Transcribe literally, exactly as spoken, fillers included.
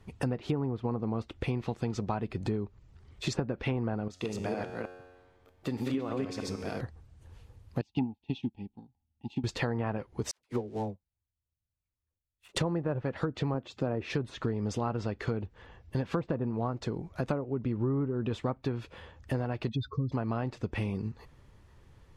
and that healing was one of the most painful things a body could do. She said that pain meant I was getting better. Didn't feel like I was getting better. My skin was tissue paper, and she was tearing at it with steel wool. She told me that if it hurt too much that I should scream as loud as I could, and at first I didn't want to. I thought it would be rude or disruptive, and that I could just close my mind to the pain.